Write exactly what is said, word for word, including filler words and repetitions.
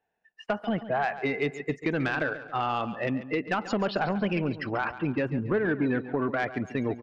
stuff like that, it, it's it's going to matter. Um, and it, not so much, I don't think anyone's drafting Desmond Ridder to be their quarterback in single